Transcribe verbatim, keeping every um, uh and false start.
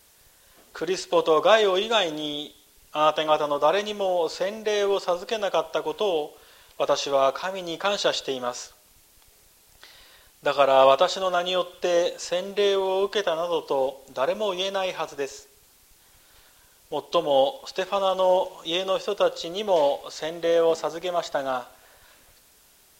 クリスポとガイオ以外にあなた方の誰にも洗礼を授けなかったことを私は神に感謝しています。だから私の名によって洗礼を受けたなどと誰も言えないはずです。もっともステファナの家の人たちにも洗礼を授けましたが、